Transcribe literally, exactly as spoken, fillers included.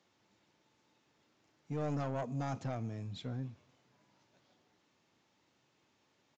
You all know what metta means, right?